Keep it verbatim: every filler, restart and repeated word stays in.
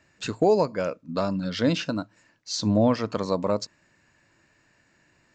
психолога данная женщина сможет разобраться